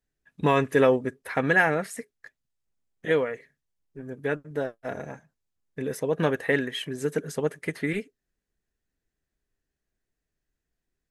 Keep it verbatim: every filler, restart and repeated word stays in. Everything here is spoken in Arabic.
ما هو انت لو بتحملها على نفسك اوعي، لأن بجد آه، الاصابات ما بتحلش، بالذات الاصابات الكتف دي.